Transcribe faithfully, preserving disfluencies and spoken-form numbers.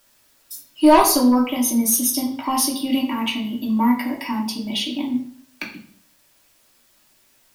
He also worked as an assistant prosecuting attorney in Marquette County, Michigan.